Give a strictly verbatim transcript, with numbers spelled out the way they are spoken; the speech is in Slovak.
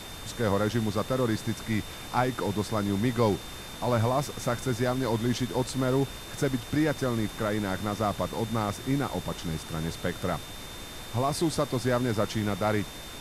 ruského režimu za teroristický aj k odoslaniu migov. Ale Hlas sa chce zjavne odlíšiť od Smeru, chce byť priateľný v krajinách na západ od nás i na opačnej strane spektra. Hlasu sa to zjavne začína dariť.